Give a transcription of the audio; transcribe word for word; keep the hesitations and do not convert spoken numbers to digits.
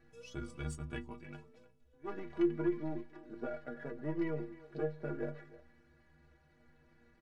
šezdesete godine. Veliku brigu za akademiju predstavlja